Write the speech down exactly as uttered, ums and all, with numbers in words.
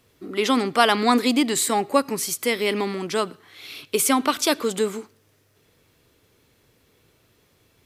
Les gens n'ont pas la moindre idée de ce en quoi consistait réellement mon job. Et c'est en partie à cause de vous.